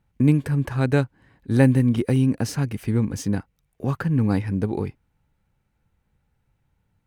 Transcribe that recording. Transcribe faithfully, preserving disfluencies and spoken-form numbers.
ꯅꯤꯡꯊꯝꯊꯥꯗ ꯂꯟꯗꯟꯒꯤ ꯑꯏꯪ-ꯑꯁꯥꯒꯤ ꯐꯤꯚꯝ ꯑꯁꯤꯅ ꯋꯥꯈꯟ ꯅꯨꯡꯉꯥꯏꯍꯟꯗꯕ ꯑꯣꯏ ꯫